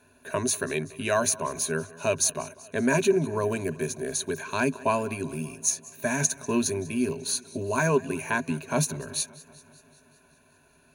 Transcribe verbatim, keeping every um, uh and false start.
comes from N P R sponsor HubSpot. Imagine growing a business with high-quality leads, fast closing deals, wildly happy customers.